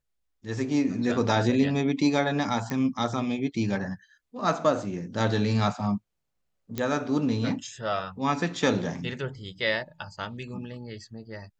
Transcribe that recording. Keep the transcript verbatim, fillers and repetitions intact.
जैसे कि अच्छा, देखो ऐसा क्या? दार्जिलिंग में भी टी गार्डन है, आसाम आसाम में भी टी गार्डन है। वो आसपास ही है, दार्जिलिंग आसाम, ज्यादा दूर नहीं है। अच्छा, वहां से चल जाएंगे। फिर तो ठीक है यार, आसाम भी घूम लेंगे, इसमें क्या है।